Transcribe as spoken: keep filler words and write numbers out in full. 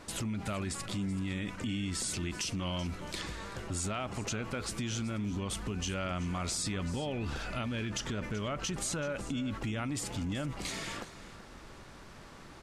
instrumentalistkinje i slično. Za početak stiže nam gospođa Marcia Ball, američka pevačica i pijanistkinja,